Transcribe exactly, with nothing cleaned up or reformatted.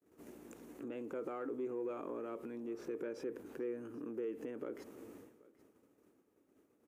bank का card भी होगा और आपने जिससे पैसे पे भेजते हैं पाकिस्तान